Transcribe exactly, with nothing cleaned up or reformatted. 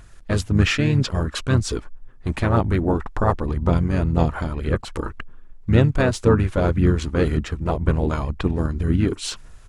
as the machines are expensive and cannot be worked properly by men not highly expert. Men past thirty-five years of age have not been allowed to learn their use.